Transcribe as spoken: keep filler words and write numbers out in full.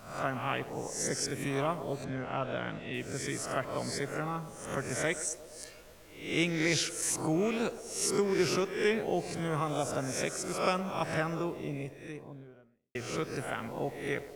time high på X T fyra och nu är den i precis tvärtom siffrorna, fyrtiosex. English School stod i sjuttio och nu handlas den i sextio spänn. Attendo i nittio och nu är den i sjuttiofem. Och